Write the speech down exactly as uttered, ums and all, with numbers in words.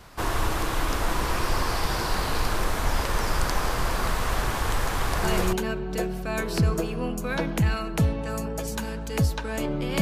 Lighting up the fire so we won't burn out.